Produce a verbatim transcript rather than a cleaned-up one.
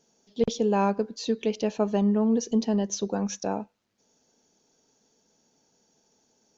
rechtliche Lage bezüglich der Verwendung des Internetzugangs dar.